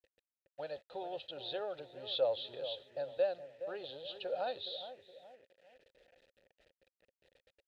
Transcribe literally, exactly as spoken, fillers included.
when it cools to zero degrees Celsius and then freezes to ice.